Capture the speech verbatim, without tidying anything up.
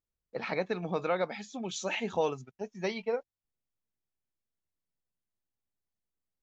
الحاجات المهدرجه بحسه مش صحي خالص، بتحسي زي كده؟